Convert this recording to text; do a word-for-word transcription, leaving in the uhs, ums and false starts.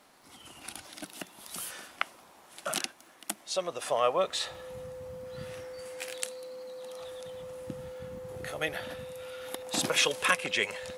Some of the fireworks come in special packaging.